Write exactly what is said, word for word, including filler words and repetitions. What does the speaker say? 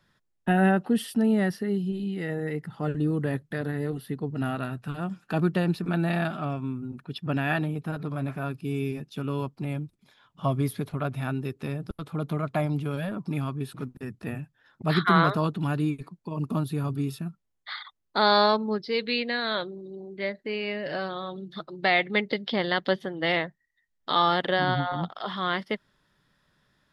आ, कुछ नहीं, ऐसे ही अ, एक हॉलीवुड एक्टर है, उसी को बना रहा था। काफ़ी टाइम से मैंने अम, कुछ बनाया नहीं था, तो मैंने कहा कि चलो अपने हॉबीज़ पे थोड़ा ध्यान देते हैं, तो थोड़ा थोड़ा टाइम जो है अपनी हॉबीज़ को देते हैं। बाकी तुम हाँ। बताओ, तुम्हारी कौन कौन सी हॉबीज़ है? आ, मुझे भी ना अम, जैसे बैडमिंटन खेलना पसंद है। और हम्म। अ, हाँ ऐसे